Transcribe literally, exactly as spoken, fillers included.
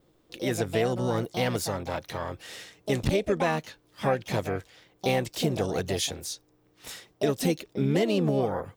is available on Amazon dot com in paperback, hardcover, and Kindle editions. It'll take many more